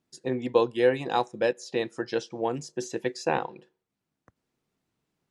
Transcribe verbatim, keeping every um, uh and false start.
in the Bulgarian alphabet stand for just one specific sound.